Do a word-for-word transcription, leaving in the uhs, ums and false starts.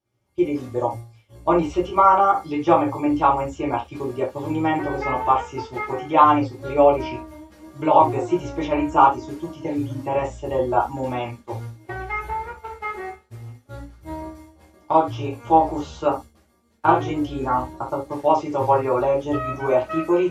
Piede libero. Ogni settimana leggiamo e commentiamo insieme articoli di approfondimento che sono apparsi su quotidiani, su periodici, blog, siti specializzati su tutti i temi di interesse del momento. Oggi focus Argentina. A tal proposito voglio leggervi due articoli